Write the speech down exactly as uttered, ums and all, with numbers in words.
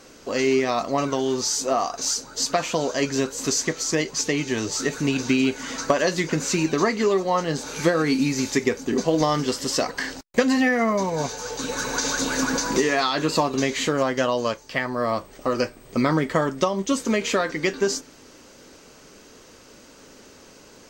a uh, one of those uh, special exits to skip sta stages if need be, but as you can see, the regular one is very easy to get through. Hold on just a sec. Continue! Yeah, I just wanted to make sure I got all the camera, or the, the memory card dumped, just to make sure I could get this